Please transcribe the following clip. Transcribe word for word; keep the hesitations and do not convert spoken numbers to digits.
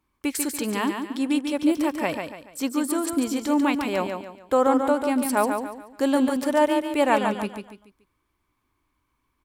pick शुटिंआ गिबि खेबनि थाखाय जिगुजौ स्निजिद' मायथाइयाव टरन्ट' गेम्सआव गोलोम बोथोरारि पेरालम्पिक